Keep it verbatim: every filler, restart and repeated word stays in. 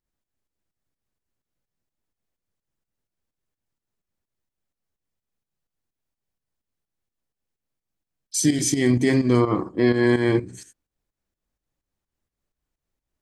Sí, sí, entiendo. Eh,